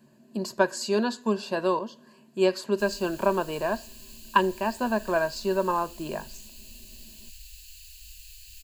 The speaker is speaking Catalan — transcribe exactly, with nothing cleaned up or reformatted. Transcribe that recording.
Inspecció en escorxadors i explotacions ramaderes en cas de declaració de malalties.